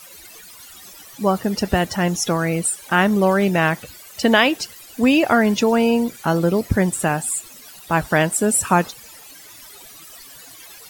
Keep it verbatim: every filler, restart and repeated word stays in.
Welcome to Bedtime Stories. I'm Lori Mack. Tonight, we are enjoying A Little Princess by Frances Hodgson.